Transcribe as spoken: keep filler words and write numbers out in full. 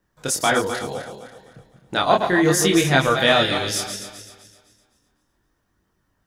the spiral tool. Now up here you'll see we have our values.